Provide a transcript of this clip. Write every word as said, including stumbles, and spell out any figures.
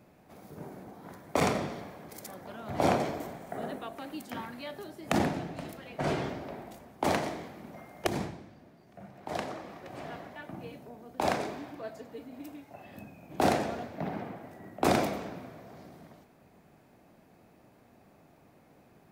उधर पापा की चलान गया तो उसे पटाखे बहुत बचते हैं।